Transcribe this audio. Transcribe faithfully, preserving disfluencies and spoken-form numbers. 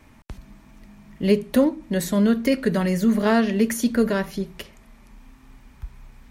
Les tons ne sont notés que dans les ouvrages lexicographiques.